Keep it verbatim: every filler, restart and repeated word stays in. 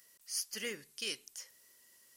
strukit